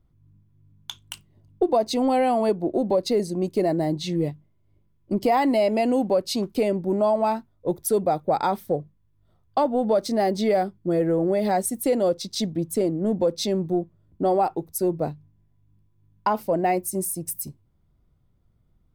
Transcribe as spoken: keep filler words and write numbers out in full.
Ụbọchị Nnwereonwe bụ ụbọchị ezumike na Naịjirịa, nke a na-eme n'ụbọchị nke mbụ n'ọnwa Ọktoba kwa afọ. Ọ bụ ụbọchị Naịjirịa nwere onwe ha site n'ọchịchị Britain n'ụbọchị mbụ n'ọnwa Ọktoba, afọ nineteen sixty.